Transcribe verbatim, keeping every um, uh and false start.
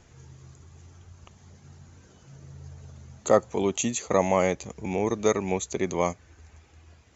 как получить хромает в murder mystery два